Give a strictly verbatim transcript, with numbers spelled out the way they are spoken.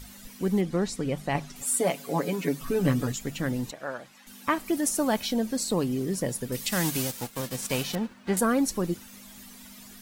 Wouldn't adversely affect sick or injured crew members returning to Earth. After the selection of the Soyuz as the return vehicle for the station, designs for the